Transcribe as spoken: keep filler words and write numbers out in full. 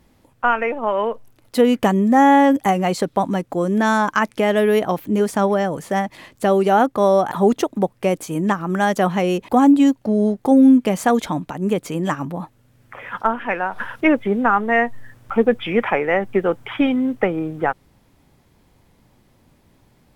啊，你好。最近咧，誒藝術博物館啦 Art Gallery of New South Wales 咧，就有一個好矚目嘅展覽啦，就係關於故宮嘅收藏品嘅展覽喎。啊，係啦，呢個展覽咧，佢個主題咧叫做天地人。